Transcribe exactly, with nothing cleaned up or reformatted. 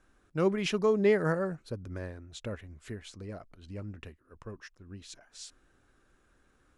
"Nobody shall go near her," said the man, starting fiercely up as the undertaker approached the recess.